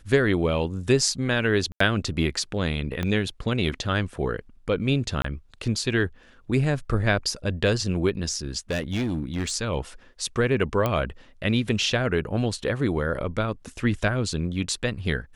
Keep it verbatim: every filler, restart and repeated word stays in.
Very well, this matter is bound to be explained, and there's plenty of time for it. But meantime, consider, we have perhaps a dozen witnesses that you, yourself, spread it abroad, and even shouted almost everywhere about the three thousand you'd spent here.